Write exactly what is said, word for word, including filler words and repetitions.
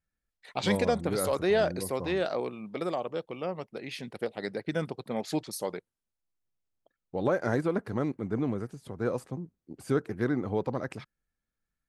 عشان كده اه انت في للاسف السعوديه الموضوع صعب. السعوديه او البلاد العربيه كلها ما تلاقيش انت فيها الحاجات دي. اكيد انت كنت مبسوط في السعوديه. والله انا عايز اقول لك كمان من ضمن مميزات السعوديه اصلا، سيبك غير ان هو طبعا اكل